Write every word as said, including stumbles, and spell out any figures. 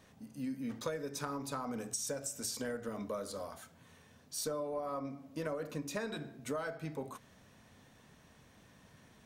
You, you play the tom-tom and it sets the snare drum buzz off. So, um, you know, it can tend to drive people